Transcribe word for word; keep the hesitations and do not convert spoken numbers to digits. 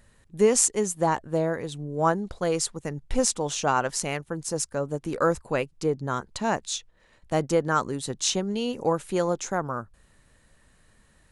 This is that there is one place within pistol shot of San Francisco that the earthquake did not touch, that did not lose a chimney or feel a tremor.